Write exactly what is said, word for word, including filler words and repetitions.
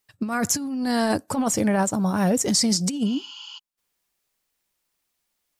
Maar toen uh, kwam dat inderdaad allemaal uit. En sindsdien